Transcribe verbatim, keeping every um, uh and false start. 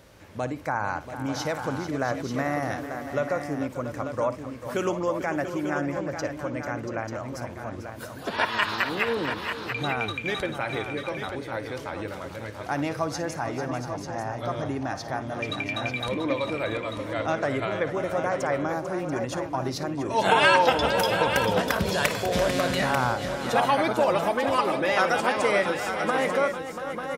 บอดี้การ์ดมีเชฟคนที่ดูแลคุณแม่แล้วก็คือมีคนขับรถคือรวมๆกันทีมงานมีทั้งหมดเจ็ดคนในการดูแลน้องสองคนนี่เป็นสาเหตุที่ต้องหาผู้ชายเชื้อสายเยอรมันใช่ไหมครับอันนี้เขาเชื้อสายเยอรมันของแท้ก็พอดีแมทช์กันอะไรอย่างเงี้ยเขาลูกเราก็เชื้อสายเยอรมันเหมือนกันแต่อย่าเพิ่งไปพูดให้เขาได้ใจมากเขายังอยู่ในช่วงออดิชั่นอยู่มีหลายคนตอนนี้แล้วเขาไม่โกรธแล้วเขาไม่งอนหรอแม่ก็ชัดเจนไม่ก็